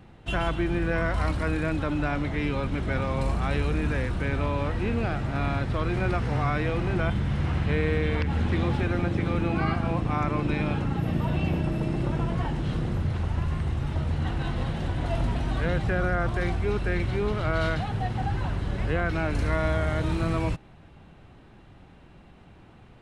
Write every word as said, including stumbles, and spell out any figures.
Sabi nila ang kanilang damdamin kay Yorme pero ayaw nila eh. Pero yun nga, uh, sorry na lang kung ayaw nila. Eh, sigaw sila na sigaw ng mga araw na yun. Ayan sir, uh, thank you, thank you. Uh, ayan, nag, uh, ano na naman